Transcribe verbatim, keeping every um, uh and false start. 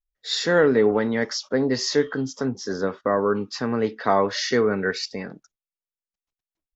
Surely when you explain the circumstances of our untimely call she will understand.